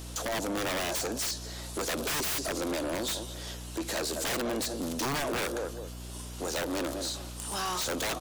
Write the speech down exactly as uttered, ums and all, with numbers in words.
twelve amino acids with a base of the minerals, because vitamins do not work without minerals. Wow. So